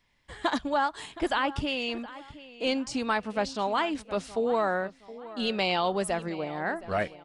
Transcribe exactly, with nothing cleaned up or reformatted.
Well, because I came into my professional life before email was everywhere. Right.